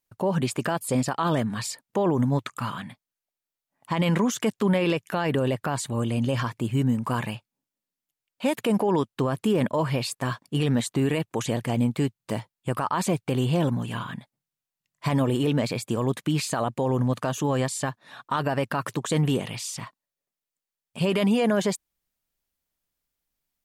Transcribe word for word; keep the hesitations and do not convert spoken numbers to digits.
Kohdisti katseensa alemmas, polun mutkaan. Hänen ruskettuneille kaidoille kasvoilleen lehahti hymyn kare. Hetken kuluttua tien ohesta ilmestyi reppuselkäinen tyttö, joka asetteli helmojaan. Hän oli ilmeisesti ollut pissalla polun mutkan suojassa agavekaktuksen vieressä. Heidän hienoisesta